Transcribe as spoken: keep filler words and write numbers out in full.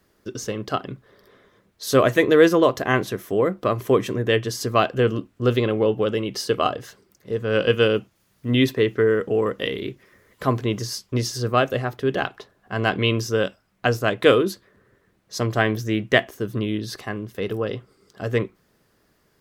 at the same time. So I think there is a lot to answer for, but unfortunately they're just survive. They're living in a world where they need to survive. If a if a newspaper or a company just needs to survive, they have to adapt, and that means that as that goes, sometimes the depth of news can fade away. I think